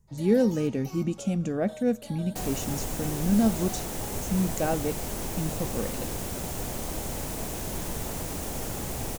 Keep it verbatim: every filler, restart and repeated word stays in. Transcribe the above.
A year later, he became Director of Communications for Nunavut Kinigantik Incorporated.